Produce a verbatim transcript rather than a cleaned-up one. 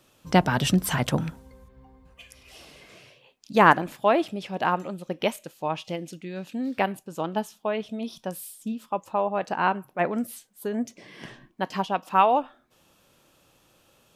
der Badischen Zeitung. Ja, dann freue ich mich, heute Abend unsere Gäste vorstellen zu dürfen. Ganz besonders freue ich mich, dass Sie, Frau Pfau, heute Abend bei uns sind. Natascha Pfau,